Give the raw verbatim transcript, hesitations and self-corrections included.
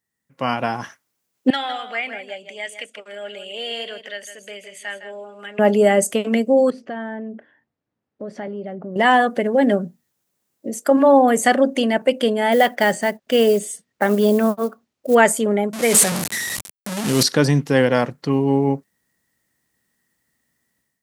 para... No, bueno, y hay días que puedo leer, otras veces hago manualidades que me gustan o salir a algún lado, pero bueno, es como esa rutina pequeña de la casa que es también o- cuasi una empresa. Y buscas integrar tu